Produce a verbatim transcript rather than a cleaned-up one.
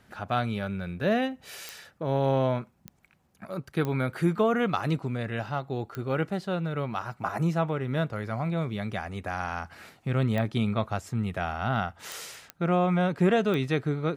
가방이었는데 어 어떻게 보면 그거를 많이 구매를 하고 그거를 패션으로 막 많이 사버리면 더 이상 환경을 위한 게 아니다. 이런 이야기인 것 같습니다. 그러면 그래도 이제 그거